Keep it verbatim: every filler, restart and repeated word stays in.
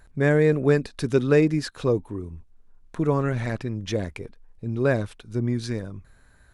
Marian went to the ladies' cloakroom, put on her hat and jacket, and left the museum.